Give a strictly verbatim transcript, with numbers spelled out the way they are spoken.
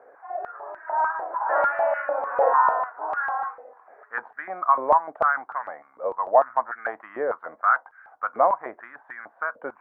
It's been a long time coming, over one hundred eighty years in fact, but now Haiti seems set to